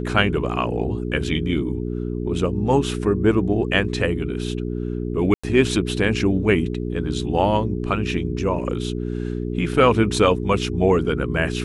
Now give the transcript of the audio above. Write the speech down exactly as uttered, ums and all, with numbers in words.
kind of owl, as he knew, was a most formidable antagonist, but with his substantial weight and his long, punishing jaws, he felt himself much more than a match